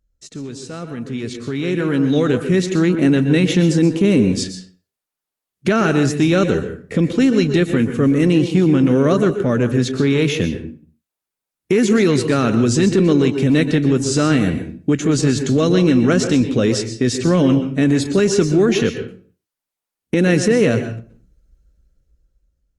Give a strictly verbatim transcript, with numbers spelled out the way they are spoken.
To his sovereignty as creator and Lord of history and of nations and kings. God is the other, completely different from any human or other part of his creation. Israel's God was intimately connected with Zion, which was his dwelling and resting place, his throne, and his place of worship. In Isaiah